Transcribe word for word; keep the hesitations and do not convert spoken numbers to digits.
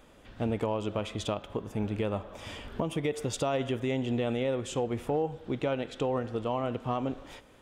and the guys would basically start to put the thing together. Once we get to the stage of the engine down the air that we saw before, we'd go next door into the dyno department